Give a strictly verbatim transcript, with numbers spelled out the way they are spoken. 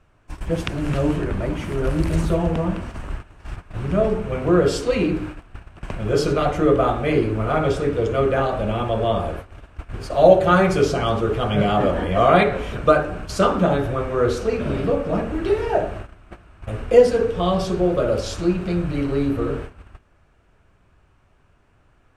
just lean over to make sure everything's all right. And you know, when we're asleep, and this is not true about me, when I'm asleep, there's no doubt that I'm alive. It's all kinds of sounds are coming out of me, all right? But sometimes when we're asleep, we look like we're dead. And is it possible that a sleeping believer